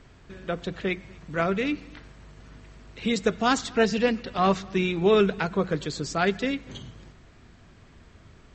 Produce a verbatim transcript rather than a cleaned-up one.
Doctor Craig Braudy. He is the past president of the World Aquaculture Society.